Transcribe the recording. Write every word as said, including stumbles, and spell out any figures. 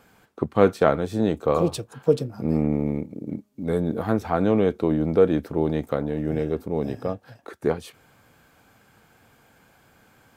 급하지 않으시니까. 그렇죠. 급하지는 않아요. 음, 내년 한 사 년 후에 또 윤달이 들어오니까요. 윤회가 들어오니까 네, 네. 그때 하십시오.